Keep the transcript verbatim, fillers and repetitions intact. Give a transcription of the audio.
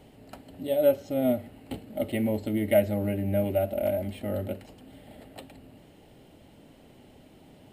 yeah, that's uh, okay. Most of you guys already know that, I'm sure, but